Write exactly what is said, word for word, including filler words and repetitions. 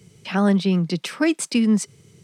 challenging Detroit students